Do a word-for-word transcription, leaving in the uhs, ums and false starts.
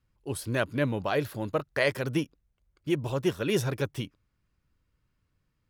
اس نے اپنے mobile phone پر قے کر دی۔ یہ بہت ہی غلیظ حرکت تھی۔